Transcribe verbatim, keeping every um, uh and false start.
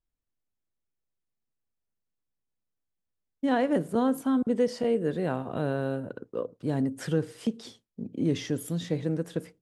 Ya evet, zaten bir de şeydir ya, e, yani trafik yaşıyorsun, şehrinde trafik